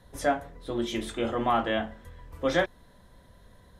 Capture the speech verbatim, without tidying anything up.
Золочівської громади. Пожеж